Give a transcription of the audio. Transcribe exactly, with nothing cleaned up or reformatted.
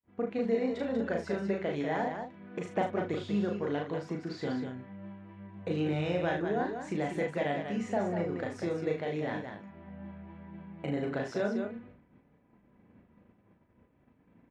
porque el derecho a la educación de calidad está protegido por la Constitución. El I N E evalúa si la S E P garantiza una educación de calidad. En educación,